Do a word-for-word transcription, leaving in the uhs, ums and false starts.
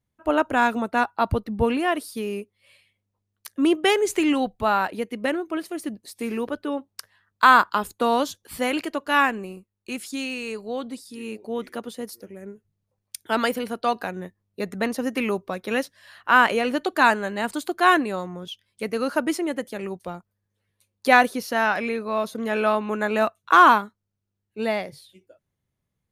πολλά πράγματα από την πολύ αρχή. Μην μπαίνει στη λούπα, γιατί μπαίνουμε πολλές φορές στη, στη λούπα του «Α, αυτός θέλει και το κάνει». If he would, he could, κάπως έτσι το λένε. Άμα ήθελε θα το έκανε. Γιατί μπαίνεις σε αυτή τη λούπα και λες «Α, οι άλλοι δεν το κάνανε, αυτός το κάνει όμως». Γιατί εγώ είχα μπει σε μια τέτοια λούπα. Και άρχισα λίγο στο μυαλό μου να λέω «Α, λες».